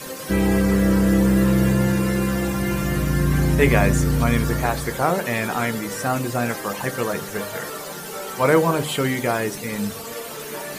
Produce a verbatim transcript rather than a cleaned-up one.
Hey guys, my name is Akash Thakar and I'm the sound designer for Hyperlight Drifter. What I want to show you guys in